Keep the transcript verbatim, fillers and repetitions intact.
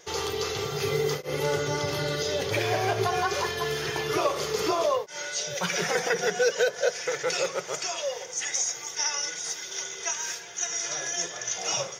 Go, go.